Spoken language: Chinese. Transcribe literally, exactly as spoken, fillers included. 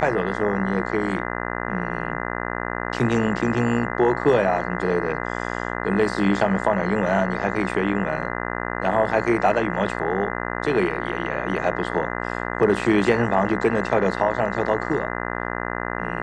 快走的时候，你也可以嗯听听听听播客呀什么之类的，就类似于上面放点英文啊，你还可以学英文，然后还可以打打羽毛球，这个也也也也还不错，或者去健身房去跟着跳跳操，上跳操课。